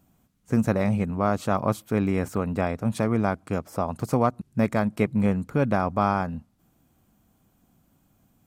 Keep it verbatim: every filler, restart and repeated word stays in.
ซึ่งแสดงเห็นว่าชาวออสเตรเลียส่วนใหญ่ต้องใช้เวลาเกือบสองทศวรรษในการเก็บเงินเพื่อดาวน์บ้าน